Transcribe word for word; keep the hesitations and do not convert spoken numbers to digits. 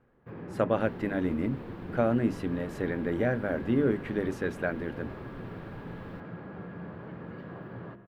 Sabahattin Ali'nin Kanı isimli eserinde yer verdiği öyküleri seslendirdim.